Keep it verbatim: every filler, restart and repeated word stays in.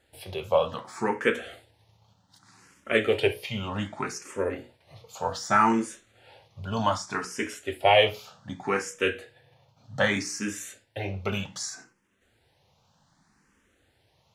the Waldorf Rocket. I got a few requests from for sounds. Bluemaster sixty-five requested basses and bleeps.